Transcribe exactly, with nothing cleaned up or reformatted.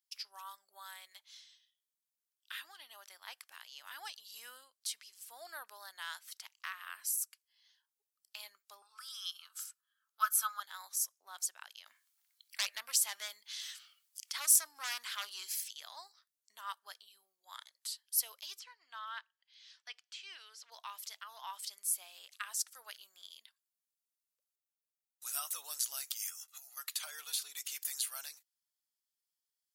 strong one. I want to know what they like about you. I want you to be vulnerable enough to ask and believe what someone else loves about you. All right, number seven, tell someone how you feel, not what you want. So eights are not, like twos will often, I'll often say, ask for what you need. Without the ones like you, who work tirelessly to keep things running,